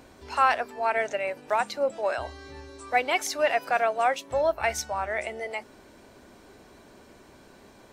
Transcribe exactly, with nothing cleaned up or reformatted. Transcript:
pot of water that I've brought to a boil. Right next to it I've got a large bowl of ice water, and then